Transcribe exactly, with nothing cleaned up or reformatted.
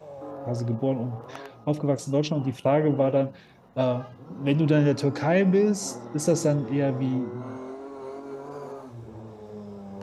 Also geboren und aufgewachsen in Deutschland. Und die Frage war dann, äh, wenn du dann in der Türkei bist, ist das dann eher wie